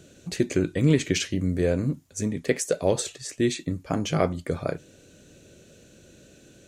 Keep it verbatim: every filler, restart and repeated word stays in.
Titel englisch geschrieben werden, sind die Texte ausschließlich in Panjabi gehalten.